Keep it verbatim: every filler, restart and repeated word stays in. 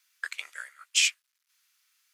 working very much.